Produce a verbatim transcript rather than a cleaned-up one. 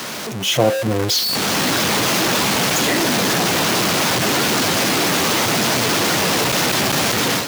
and sharpness.